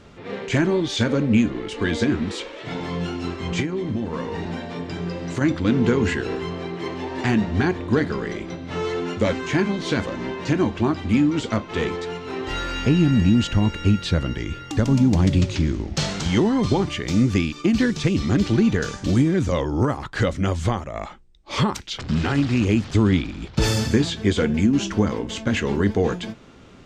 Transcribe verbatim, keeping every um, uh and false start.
Channel seven News presents Jill Morrow, Franklin Dozier, and Matt Gregory. The Channel seven ten o'clock News Update. A M News Talk eight seventy, W I D Q. You're watching the entertainment leader. We're the Rock of Nevada. Hot ninety-eight point three. This is a News twelve special report.